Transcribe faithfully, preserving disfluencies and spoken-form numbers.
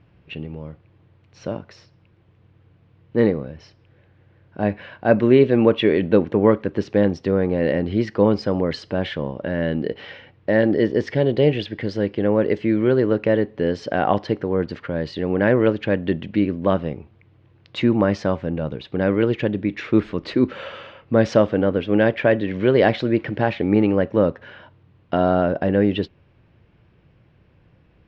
anymore. It sucks. Anyways, I I believe in what you're the the work that this man's doing, and, and he's going somewhere special, and and it, it's kind of dangerous because, like, you know what, if you really look at it, this I'll take the words of Christ. You know, when I really tried to be loving to myself and others, when I really tried to be truthful to myself and others, when I tried to really actually be compassionate, meaning like, look, uh, I know you just